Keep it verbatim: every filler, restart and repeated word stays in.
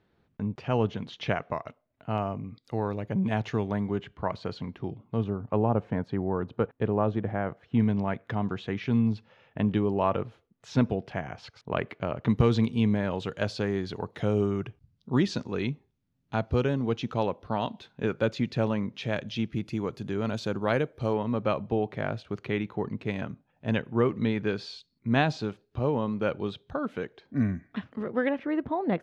intelligence chatbot, um, or like a natural language processing tool. Those are a lot of fancy words, but it allows you to have human-like conversations and do a lot of simple tasks like uh, composing emails or essays or code. Recently, I put in what you call a prompt. That's you telling ChatGPT what to do. And I said, write a poem about Bullcast with Katie, Court, and Cam. And it wrote me this massive poem that was perfect. Mm. We're going to have to read the poem next